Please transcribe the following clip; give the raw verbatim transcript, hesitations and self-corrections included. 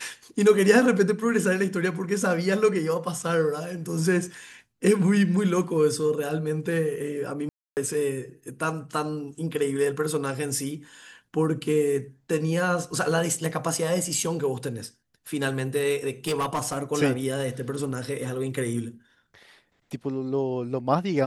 Y no querías de repente progresar en la historia porque sabías lo que iba a pasar, ¿verdad? Entonces, es muy, muy loco eso, realmente eh, a mí me parece tan, tan increíble el personaje en sí, porque tenías, o sea, la, des- la capacidad de decisión que vos tenés, finalmente, de, de qué va a pasar con la Sí, vida de este personaje es algo increíble. tipo lo, lo, lo más, digamos.